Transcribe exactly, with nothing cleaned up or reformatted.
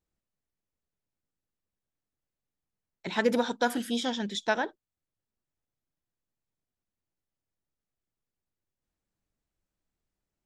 الحاجة دي بحطها في الفيشة عشان تشتغل؟